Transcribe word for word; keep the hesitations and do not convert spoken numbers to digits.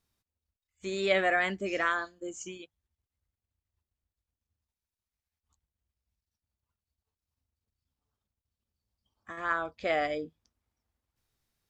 Sì, è veramente grande, sì. Ah, ok.